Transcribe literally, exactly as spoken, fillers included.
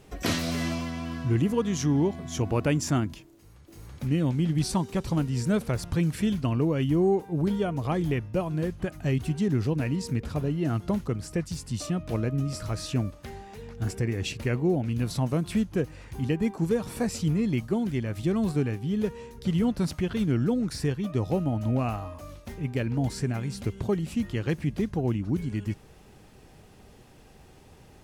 Le livre du jour sur Bretagne cinq. Né en mille huit cent quatre-vingt-dix-neuf à Springfield dans l'Ohio, William Riley Burnett a étudié le journalisme et travaillé un temps comme statisticien pour l'administration. Installé à Chicago en mille neuf cent vingt-huit, il a découvert fasciné les gangs et la violence de la ville qui lui ont inspiré une longue série de romans noirs. Également scénariste prolifique et réputé pour Hollywood, il est